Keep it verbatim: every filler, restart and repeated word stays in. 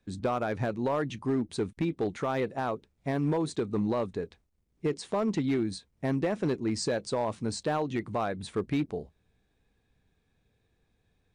I've had large groups of people try it out, and most of them loved it. It's fun to use and definitely sets off nostalgic vibes for people.